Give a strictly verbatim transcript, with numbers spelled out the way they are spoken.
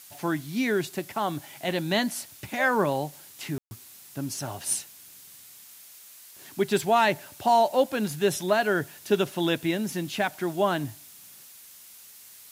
for years to come at immense peril to themselves. Which is why Paul opens this letter to the Philippians in chapter one